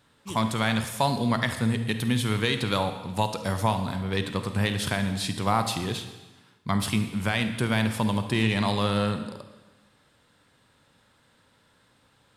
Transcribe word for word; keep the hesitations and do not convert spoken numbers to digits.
gewoon te weinig van om er echt een... Tenminste, we weten wel wat ervan. En we weten dat het een hele schijnende situatie is. Maar misschien wij, te weinig van de materie en alle...